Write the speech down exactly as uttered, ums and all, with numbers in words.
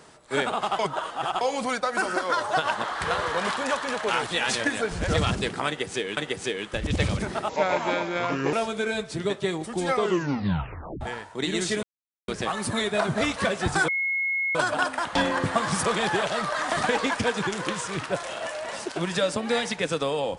네. 어, 너무 손이 땀이 나서요. 너무 끈적끈적거려요. 아니, 아니요. 지금 안 돼요. 가만히 계세요. 가만히 계세요. 일단, 일단 가만히. 여러분들은 즐겁게 웃고 또. 네. 우리 이유 씨는 방송에 대한 회의까지 지금. 방송에 대한 회의까지 들고 있습니다. 우리 저 송대관 씨께서도